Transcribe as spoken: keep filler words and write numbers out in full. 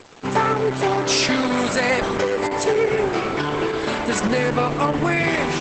Choose it. There's never a wish.